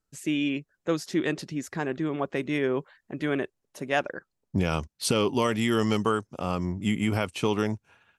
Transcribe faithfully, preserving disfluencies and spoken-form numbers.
see those two entities kind of doing what they do and doing it together. Yeah. So Laura, do you remember, um, you, you have children.